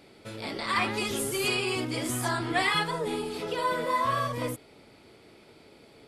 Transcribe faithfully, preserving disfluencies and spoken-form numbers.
And I can see this unraveling. Your love is